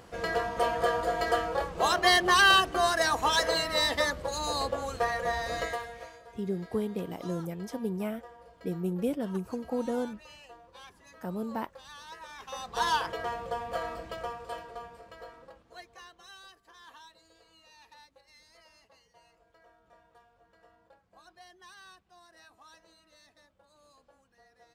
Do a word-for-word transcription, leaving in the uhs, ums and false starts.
Thì đừng quên để lại lời nhắn cho mình nha, để mình biết là mình không cô đơn. Cảm ơn bạn.